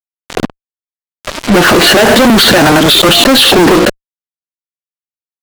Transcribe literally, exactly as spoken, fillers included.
De falset pronunciada les respostes comporta